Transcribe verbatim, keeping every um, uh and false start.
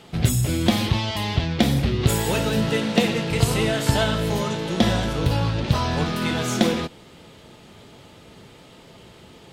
Puedo entender que seas afortunado porque la suerte